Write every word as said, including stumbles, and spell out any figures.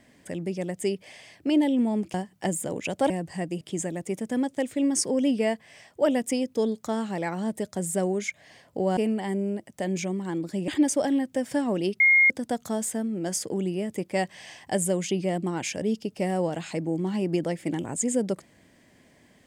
السلبية التي من الممكن الزوجة تركب هذه الكيزة التي تتمثل في المسؤولية والتي تلقى على عاتق الزوج ويمكن أن تنجم عن غير. احنا سؤالنا التفاعلي: تتقاسم مسؤولياتك الزوجية مع شريكك؟ ورحبوا معي بضيفنا العزيز الدكتور